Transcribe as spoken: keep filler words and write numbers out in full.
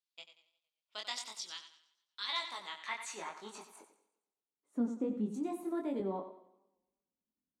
私たちは新たな価値や技術、そしてビジネスモデルを